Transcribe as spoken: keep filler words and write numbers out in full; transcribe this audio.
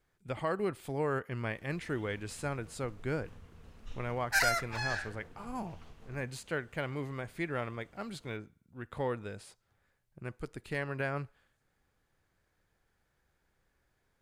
The hardwood floor in my entryway just sounded so good. When I walked back in the house, I was like, oh. And I just started kind of moving my feet around. I'm like, I'm just going to record this. And I put the camera down.